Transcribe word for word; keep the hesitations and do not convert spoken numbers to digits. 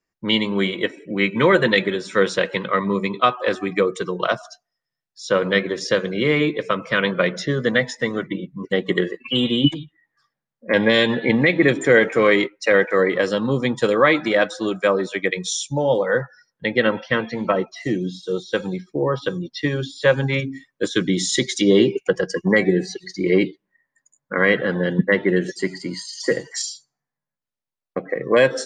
meaning we, if we ignore the negatives for a second, are moving up as we go to the left. So negative seventy-eight, if I'm counting by two, the next thing would be negative eighty. And then in negative territory, territory, as I'm moving to the right, the absolute values are getting smaller. And again, I'm counting by twos. So seventy-four, seventy-two, seventy. This would be sixty-eight, but that's a negative sixty-eight. All right, and then negative sixty-six. Okay, let's